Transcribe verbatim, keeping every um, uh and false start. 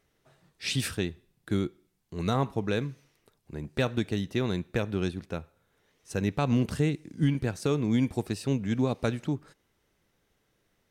chiffré qu'on a un problème, on a une perte de qualité, on a une perte de résultat. Ça n'est pas montrer une personne ou une profession du doigt, pas du tout.